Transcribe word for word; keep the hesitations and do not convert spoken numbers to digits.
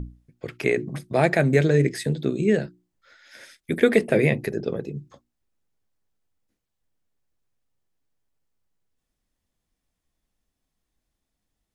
porque va a cambiar la dirección de tu vida. Yo creo que está bien que te tome tiempo.